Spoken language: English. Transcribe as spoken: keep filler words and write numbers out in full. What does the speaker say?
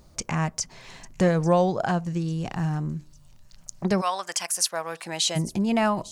at the role of the um, the role of the Texas Railroad Commission. And, you know,